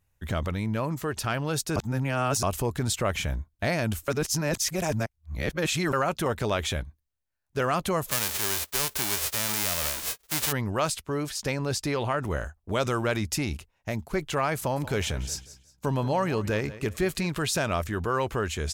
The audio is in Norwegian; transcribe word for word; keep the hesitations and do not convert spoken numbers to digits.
company known for timeless design, thoughtful construction, and for the Bashir Outdoor Collection. Their outdoor furniture is built to withstand the elements, featuring rust-proof stainless steel hardware, weather-ready teak, and quick-dry foam cushions. For Memorial Day, get fifteen percent off your Burrow purchase